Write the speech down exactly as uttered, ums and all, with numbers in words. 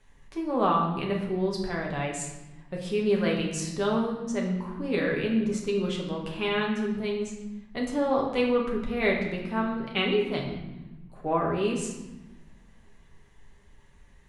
along in a fool's paradise, accumulating stones and queer, indistinguishable cans and things until they were prepared to become anything, quarries.